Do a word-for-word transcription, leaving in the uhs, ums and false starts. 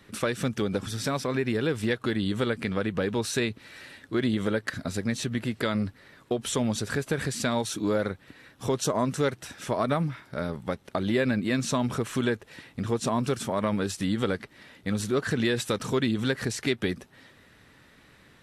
vyf en twintig, ons gesels al die hele week oor die huwelik en wat die Bybel sê oor die huwelik. As ek net so 'n bietjie kan opsom, ons het gister gesels oor God se antwoord vir Adam, uh, wat alleen en eensaam gevoel het, en God se antwoord vir Adam is die huwelik. En ons het ook gelees dat God die huwelik geskep het